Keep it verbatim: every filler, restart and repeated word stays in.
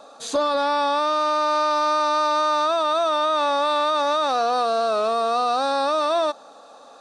الصلاة.